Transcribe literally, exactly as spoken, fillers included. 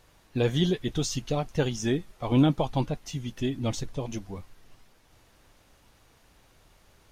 La ville est aussi caractérisée par une importante activité dans le secteur du bois.